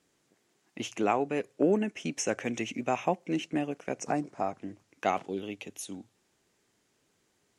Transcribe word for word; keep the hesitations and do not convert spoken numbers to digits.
Ich glaube, ohne Piepser könnte ich überhaupt nicht mehr rückwärts einparken, gab Ulrike zu.